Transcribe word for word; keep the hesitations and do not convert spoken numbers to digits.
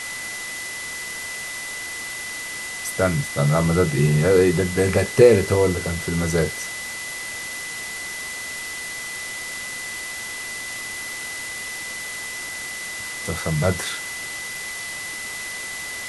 استنى استنى، المزاد ايه؟ ده, ده, ده التالت هو اللي كان في المزاد. منتخب بدر.